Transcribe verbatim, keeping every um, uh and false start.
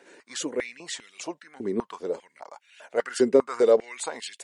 y su reinicio en los últimos minutos de la jornada. Representantes de la bolsa insisten